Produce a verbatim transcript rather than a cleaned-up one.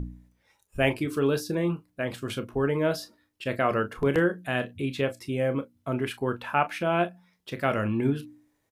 Thank you for listening. Thanks for supporting us. Check out our Twitter at H F T M underscore Top Shot. Check out our news